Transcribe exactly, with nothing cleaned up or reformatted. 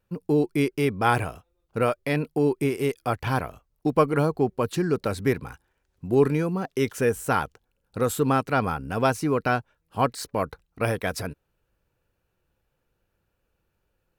ओएए बाह्र र एनओएए अठाह्र उपग्रहको पछिल्लो तस्विरमा बोर्नियोमा एक सय सात र सुमात्रामा नवासीवटा हटस्पट रहेका छन्।